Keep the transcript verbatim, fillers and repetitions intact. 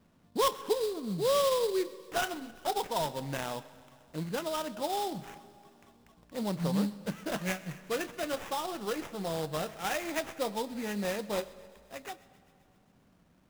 Woohoo! Woo! We've done them, almost all of them now. And we've done a lot of gold. And one silver. Mm-hmm. Yeah. But it's been a solid race from all of us. I have struggled here and there, but I got